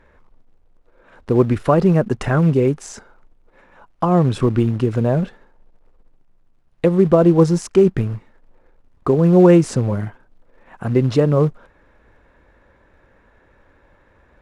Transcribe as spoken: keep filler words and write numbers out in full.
There would be fighting at the town gates. Arms were being given out. Everybody was escaping, going away somewhere, and in general,